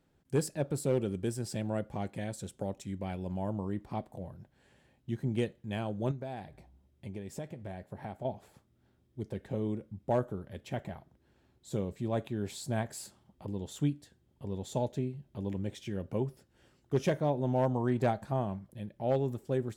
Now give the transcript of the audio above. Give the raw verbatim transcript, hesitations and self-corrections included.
This episode of the Business Samurai Podcast is brought to you by Lamar Marie Popcorn. You can get now one bag and get a second bag for half off with the code Barker at checkout. So if you like your snacks a little sweet, a little salty, a little mixture of both, go check out lamar marie dot com, and all of the flavors